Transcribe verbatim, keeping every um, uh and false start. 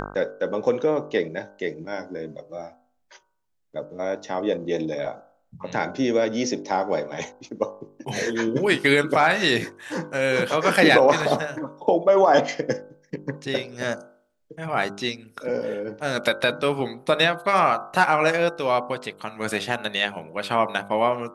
แต่แต่บางคนก็เก่งนะเก่งมากเลยแบบว่าแบบว่าเช้ายันเย็นเลยอ่ะเขาถามพี่ว่ายี่สิบทาร์กไหวไหมพี่บอกโอ้ยเกินไปเออเขาก็ขยันพี่คงไม่ไหวจริงอ่ะไม่ไหวจริงเออเออแต่แต่ตัวผมตอนนี้ก็ถ้าเอาเลเยอร์ตัว Project Conversation อันเนี้ยผมก็ชอบนะเพราะว่า